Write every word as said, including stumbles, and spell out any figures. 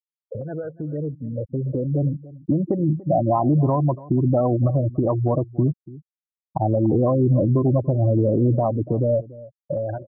هنا بقى في جانب لطيف جدا، يمكن يعني عليه دراما كتير بقى، ومثلا في افوار كتير على الاي اي، نقدروا مثلا هيبقى ايه بعد كده. آه، هل